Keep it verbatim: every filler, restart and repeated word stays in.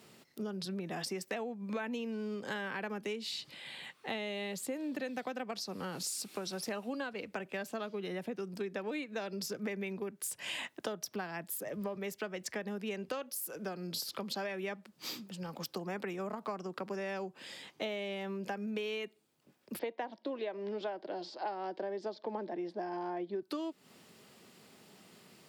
Doncs mira, si esteu venint eh, ara mateix eh, cent trenta-quatre persones, doncs si alguna ve perquè la Sala Cullell ha fet un tuit avui, doncs benvinguts tots plegats. Bon vespre, veig que aneu dient tots, doncs com sabeu ja és un costum, eh, però jo us recordo que podeu eh, també fer tertúlia amb nosaltres a través dels comentaris de YouTube.